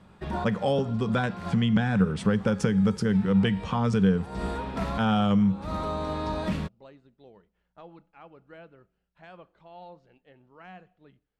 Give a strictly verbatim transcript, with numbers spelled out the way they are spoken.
Like all the, that to me matters, right? That's a that's a, a big positive. Um, blaze of glory. I would I would rather have a cause and, and radically